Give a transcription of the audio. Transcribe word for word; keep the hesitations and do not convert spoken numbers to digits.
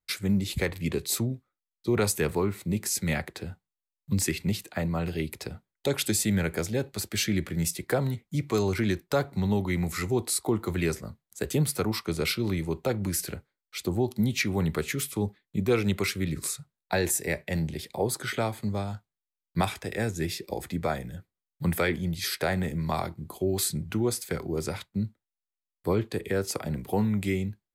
Geschwindigkeit wieder zu, so dass der Wolf nichts merkte und sich nicht einmal regte. Так что семеро козлят поспешили принести камни и положили так много ему в живот, сколько влезло. Затем старушка зашила его так быстро, что волк ничего не почувствовал и даже не пошевелился. Als er endlich ausgeschlafen war, machte er sich auf die Beine. Und weil ihm die Steine im Magen großen Durst verursachten, wollte er zu einem Brunnen gehen